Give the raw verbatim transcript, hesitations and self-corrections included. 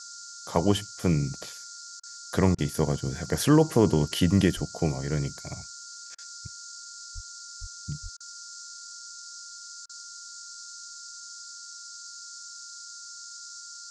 가고 싶은 그런 게 있어가지고 약간 슬로프도 긴 게 좋고 막 이러니까.